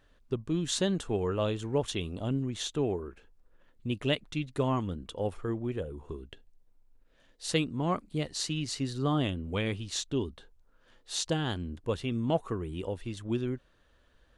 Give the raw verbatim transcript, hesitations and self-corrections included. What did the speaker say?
The Boo Centaur lies rotting unrestored, neglected garment of her widowhood. Saint Mark yet sees his lion where he stood, stand but in mockery of his withered